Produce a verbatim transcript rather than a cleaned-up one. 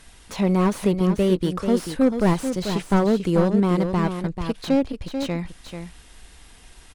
her now sleeping baby close to her breast as she followed the old man about from picture to picture.